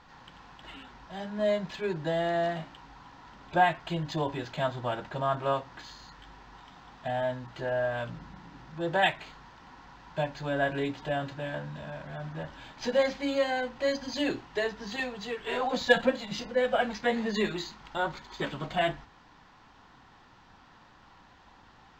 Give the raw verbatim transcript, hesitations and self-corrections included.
And then through there, back into Orpheus Council by the command blocks, and um, we're back, back to where that leads down to there and uh, around there. So there's the uh, there's the zoo. There's the zoo. zoo. It was separate. Whenever I'm explaining the zoos, I've stepped on the pad.